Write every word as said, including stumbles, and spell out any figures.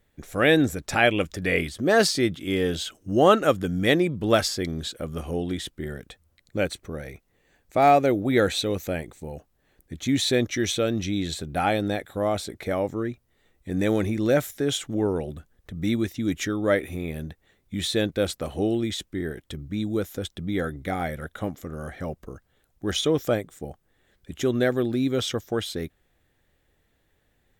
Friends, the title of today's message is One of the Many Blessings of the Holy Spirit. Let's pray. Father, we are so thankful that you sent your Son Jesus to die on that cross at Calvary, and then when he left this world to be with you at your right hand, you sent us the Holy Spirit to be with us, to be our guide, our comforter, our helper. We're so thankful that you'll never leave us or forsake us.